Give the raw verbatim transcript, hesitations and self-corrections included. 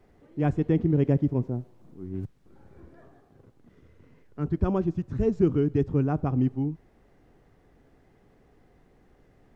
Il y a certains qui me regardent qui font ça. Oui. En tout cas, moi, je suis très heureux d'être là parmi vous.